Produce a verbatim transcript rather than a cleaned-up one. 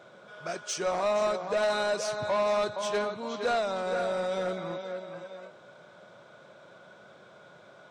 بچه ها دست پاچه بودن،